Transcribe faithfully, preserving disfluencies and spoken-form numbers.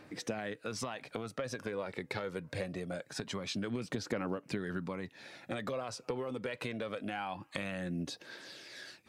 Next day, it was like, it was basically like a COVID pandemic situation. It was just going to rip through everybody. And it got us, but we're on the back end of it now. And